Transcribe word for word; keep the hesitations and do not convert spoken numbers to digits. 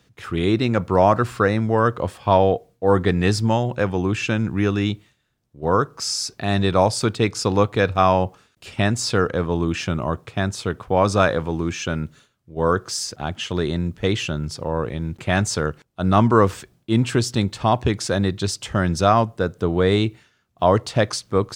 creating a broader framework of how organismal evolution really works. And it also takes a look at how cancer evolution or cancer quasi-evolution works actually in patients or in cancer. A number of interesting topics, and it just turns out that the way our textbooks